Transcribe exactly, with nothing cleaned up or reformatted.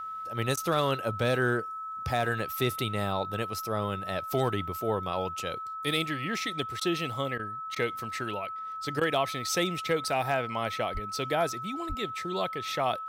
I mean, it's throwing a better pattern at fifty now than it was throwing at forty before my old choke. And Andrew, you're shooting the Precision Hunter choke from TrueLock. It's a great option. Same chokes I have in my shotgun. So guys, if you want to give TrueLock a shot